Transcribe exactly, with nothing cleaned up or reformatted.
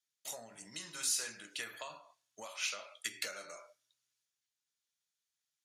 comprend les mines de sel de Quebra, Oarcha et Calaba.